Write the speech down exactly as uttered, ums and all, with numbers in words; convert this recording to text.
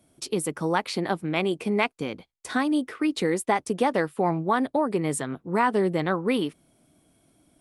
is a collection of many connected, tiny creatures that together form one organism rather than a reef.